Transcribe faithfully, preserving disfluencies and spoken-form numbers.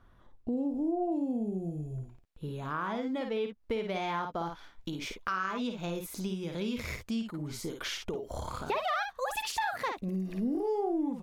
Uhu, in allen Wettbewerben ist ein Häsli richtig rausgestochen. Ja, ja, rausgestochen! Uhu,